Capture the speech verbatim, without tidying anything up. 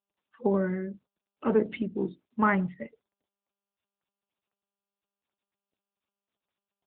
for other people's mindset.